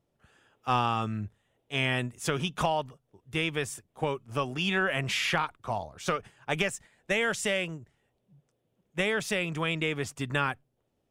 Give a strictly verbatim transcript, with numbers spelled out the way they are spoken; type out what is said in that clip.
Um, and so he called Davis, quote, the leader and shot caller. So I guess they are saying they are saying Dwayne Davis did not